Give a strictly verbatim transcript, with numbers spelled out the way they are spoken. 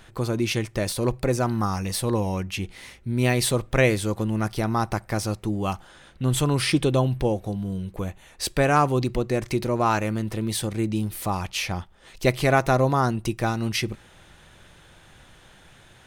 Cosa dice il testo? L'ho presa a male solo oggi, mi hai sorpreso con una chiamata a casa tua, non sono uscito da un po' comunque, speravo di poterti trovare mentre mi sorridi in faccia, chiacchierata romantica, non ci...